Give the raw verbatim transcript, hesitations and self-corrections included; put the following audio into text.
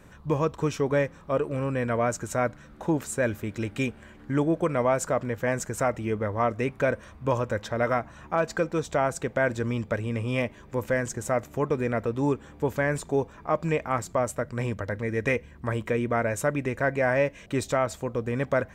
बहुत खुश हो गए और उन्होंने नवाज़ के साथ खूब सेल्फी क्लिक की। लोगों को नवाज़ का अपने फैंस के साथ ये व्यवहार देखकर बहुत अच्छा लगा। आजकल तो स्टार्स के पैर ज़मीन पर ही नहीं है, वो फैंस के साथ फ़ोटो देना तो दूर, वो फैंस को अपने आसपास तक नहीं भटकने देते। वहीं कई बार ऐसा भी देखा गया है कि स्टार्स फ़ोटो देने पर